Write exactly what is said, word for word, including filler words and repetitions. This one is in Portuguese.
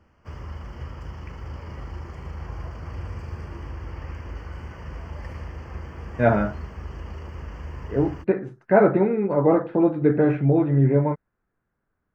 Aham. Eu, te- cara, tem um. Agora que tu falou do Depeche Mode, me veio uma